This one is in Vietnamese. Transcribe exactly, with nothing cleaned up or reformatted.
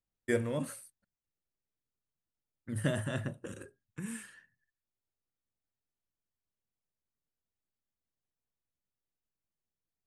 Tiền đúng không?